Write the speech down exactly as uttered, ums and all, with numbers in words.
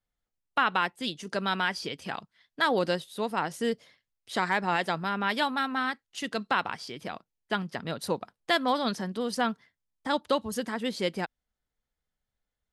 爸爸自己去跟妈妈协调。那我的说法是小孩跑来找妈妈，要妈妈去跟爸爸协调，这样讲没有错吧？但某种程度上他都不是他去协调，